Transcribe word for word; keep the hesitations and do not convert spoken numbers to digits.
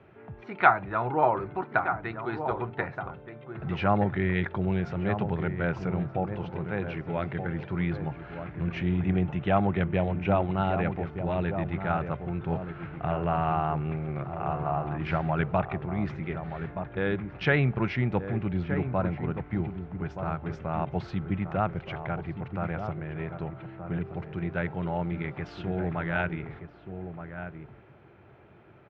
si candida a un ruolo importante in questo contesto. Diciamo che il comune di San Benedetto potrebbe essere un porto strategico anche per il turismo. Non ci dimentichiamo che abbiamo già un'area portuale dedicata appunto alla, alla, diciamo, alle barche turistiche. Eh, c'è in procinto appunto di sviluppare ancora di più questa, questa possibilità per cercare di portare a San Benedetto quelle opportunità economiche che solo magari, che solo magari